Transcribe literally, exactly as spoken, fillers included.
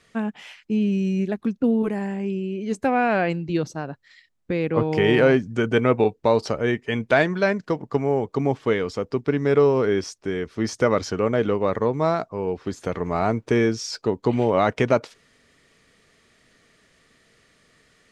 y la cultura y yo estaba endiosada, Ok, pero ay, de, de nuevo, pausa. Eh, En timeline, ¿cómo, cómo, cómo fue? O sea, ¿tú primero este, fuiste a Barcelona y luego a Roma o fuiste a Roma antes? Co- ¿Cómo, a qué edad